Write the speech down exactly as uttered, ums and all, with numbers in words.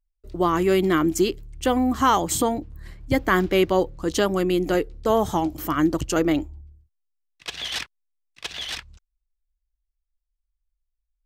華裔男子曾孝松一旦被捕，佢將會面對多項販毒罪名。